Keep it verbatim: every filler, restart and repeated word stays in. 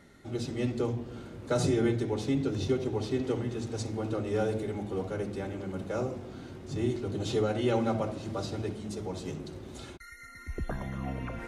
Un crecimiento casi de veinte por ciento, dieciocho por ciento, mil trescientas cincuenta unidades queremos colocar este año en el mercado, ¿sí? Lo que nos llevaría a una participación de quince por ciento.